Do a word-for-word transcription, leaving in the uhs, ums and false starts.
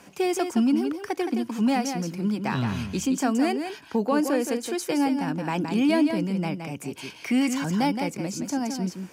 마트에서 국민 행복카드를 그냥 구매하시면 됩니다. 음. 이 신청은 보건소에서 출생한 다음에 만 일 년 되는 날까지 그 전날까지만 신청하시면